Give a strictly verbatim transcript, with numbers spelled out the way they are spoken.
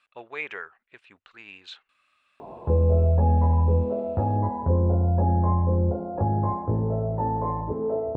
A waiter, if you please.